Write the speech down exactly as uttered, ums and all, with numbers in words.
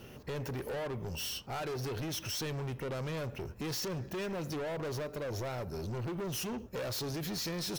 entre órgãos, áreas de risco sem monitoramento e centenas de obras atrasadas. No Rio Grande do Sul, essas deficiências